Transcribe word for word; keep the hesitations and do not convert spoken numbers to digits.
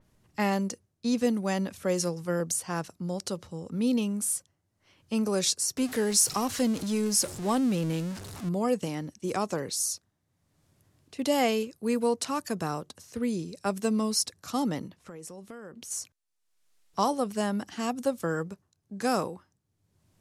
And even when phrasal verbs have multiple meanings, English speakers often use one meaning more than the others. Today, we will talk about three of the most common phrasal verbs. All of them have the verb go.